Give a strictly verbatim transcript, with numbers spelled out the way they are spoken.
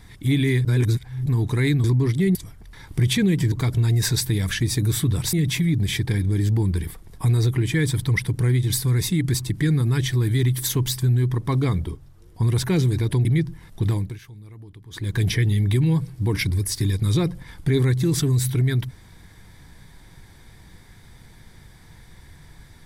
или на Украину заблужденство. Причина этих, как на несостоявшиеся государства, не очевидно, считает Борис Бондарев. Она заключается в том, что правительство России постепенно начало верить в собственную пропаганду. Он рассказывает о том, что МИД, куда он пришел на работу после окончания МГИМО больше двадцати лет назад, превратился в инструмент